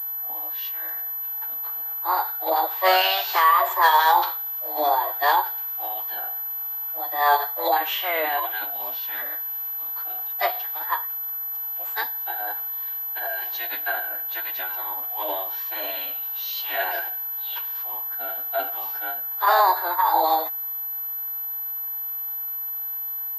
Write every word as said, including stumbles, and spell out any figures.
我是可可。啊，我非啥草？我的。我的。我的我是。我的我是可可。对，很好。第三。呃呃，这个呃这个叫我非写一副科呃不科。哦，很好，我。